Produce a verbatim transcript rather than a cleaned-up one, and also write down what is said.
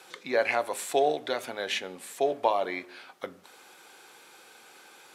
yet have a full definition, full body, a